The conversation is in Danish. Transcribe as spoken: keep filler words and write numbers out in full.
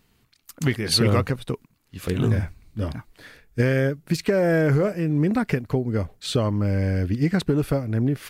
Hvilket jeg selvfølgelig godt kan forstå. I forældre. Ja. Ja. Uh, vi skal høre en mindre kendt komiker, som uh, vi ikke har spillet før, nemlig